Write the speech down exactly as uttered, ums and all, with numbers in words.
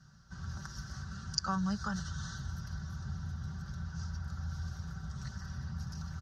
Conไว้ก่อน